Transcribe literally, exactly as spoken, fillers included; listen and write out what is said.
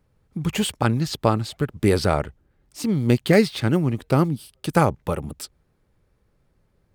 بہٕ چھس پننس پانس پیٹھ بیزار ز مےٚ کیازِ چھنہٕ وُنیُک تام یہ کتاب پٔرمٕژ۔